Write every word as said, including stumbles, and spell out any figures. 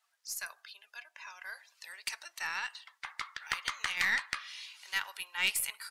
So peanut butter powder, third a cup of that, right in there, and that will be nice and